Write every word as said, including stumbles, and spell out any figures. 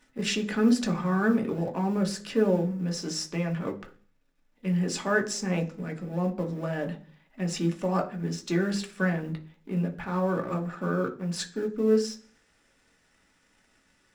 If she comes to harm, it will almost kill Missus Stanhope. And his heart sank like a lump of lead as he thought of his dearest friend in the power of her unscrupulous